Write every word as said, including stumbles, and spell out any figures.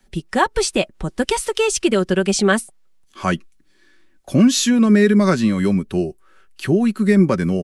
ピックアップしてポッドキャスト形式でお届けします。はい。今週のメールマガジンを読むと、教育現場での